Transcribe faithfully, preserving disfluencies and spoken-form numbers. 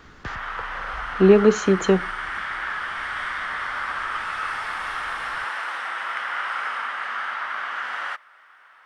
лего сити